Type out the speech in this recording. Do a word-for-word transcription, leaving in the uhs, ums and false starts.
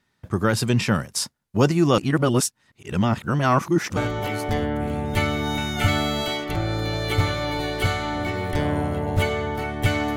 Progressive Insurance. Whether you love eaterbillis, hit him out your mouth.